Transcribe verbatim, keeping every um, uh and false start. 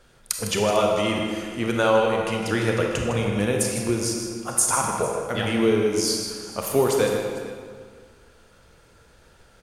Joel Embiid, even though in Game three he had like twenty minutes, he was unstoppable. I mean, yeah. he was a force that